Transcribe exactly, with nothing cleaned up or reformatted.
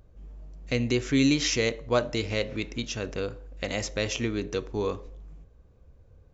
and they freely shared what they had with each other and especially with the poor